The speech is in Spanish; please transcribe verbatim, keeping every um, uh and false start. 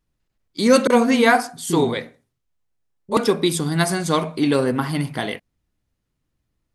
Y otros días sube ocho pisos en ascensor y los demás en escalera.